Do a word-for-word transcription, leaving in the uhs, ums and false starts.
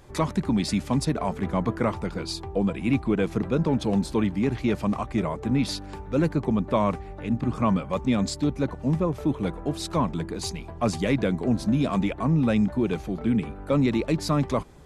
Klagtekommissie van Suid-Afrika bekragtig is. Onder hierdie kode verbind ons ons tot die weergee van akkurate nuus, billike kommentaar en programme wat nie aanstootlik, onwelvoeglik of skadelik is nie. As jy dink ons nie aan die aanlyn kode voldoen nie, kan jy die uitsaai klag